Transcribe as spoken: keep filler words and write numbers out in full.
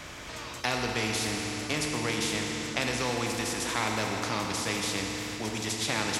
elevation, inspiration, and as always, this is high-level conversation where we just challenge